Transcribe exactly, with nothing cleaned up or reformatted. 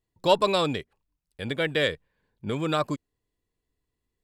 కోపంగా ఉంది ఎందుకంటే నువ్వు నాకు